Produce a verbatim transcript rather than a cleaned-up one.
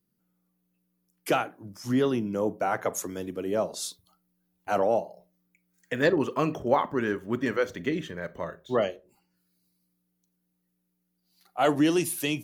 got really no backup from anybody else at all. And then it was uncooperative with the investigation at parts. Right. I really think